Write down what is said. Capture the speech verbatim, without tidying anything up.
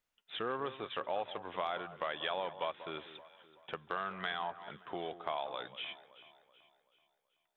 Services are also provided by yellow buses to Bournemouth and Poole College.